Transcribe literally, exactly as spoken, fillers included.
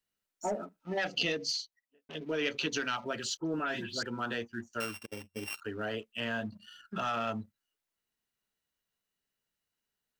I, I have kids, and whether you have kids or not, like a school night is like a Monday through Thursday, basically, right? And um,